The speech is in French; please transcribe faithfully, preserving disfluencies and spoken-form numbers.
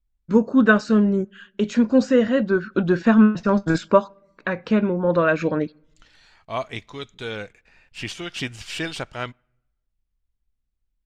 Beaucoup d'insomnie. Et tu me conseillerais de, de faire ma séance de sport à quel moment dans la journée? Ah, écoute, euh, c'est sûr que c'est difficile, ça prend